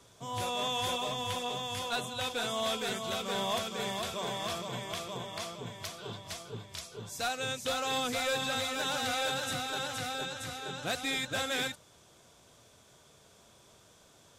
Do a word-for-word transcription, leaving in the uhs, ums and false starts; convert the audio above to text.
از لب آل جناب سر دراهی جنت و دیدن